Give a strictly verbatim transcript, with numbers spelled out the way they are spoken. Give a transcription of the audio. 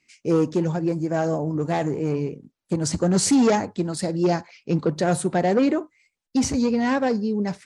eh, que los habían llevado a un lugar eh, que no se conocía, que no se había encontrado su paradero, y se llenaba allí una,